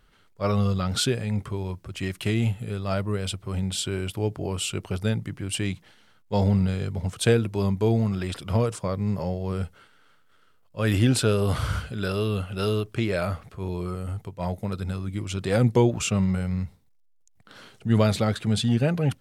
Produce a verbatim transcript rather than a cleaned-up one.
var der noget lancering på, på J F K Library, altså på hendes øh, storebrors øh, præsidentbibliotek, hvor hun, øh, hvor hun fortalte både om bogen, læste lidt højt fra den, og, øh, og i det hele taget lavede, lavede P R på, øh, på baggrund af den her udgivelse. Det er en bog, som, øh, som jo var en slags, kan man sige, erindringsbog